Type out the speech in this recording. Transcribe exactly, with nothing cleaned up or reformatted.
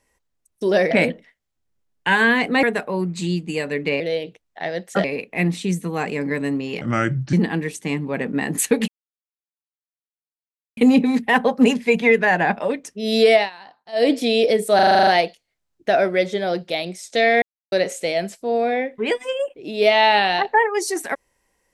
Okay. Flirting. I my the O G the other day. Flirting, I would say. Okay, and she's a lot younger than me, and I didn't understand what it meant. So can you help me figure that out? Yeah. O G is like the original gangster, what it stands for. Really? I Yeah. thought it was just